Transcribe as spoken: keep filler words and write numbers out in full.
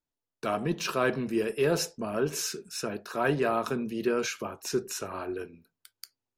Damit schreiben wir erstmals seit drei Jahren wieder schwarze Zahlen.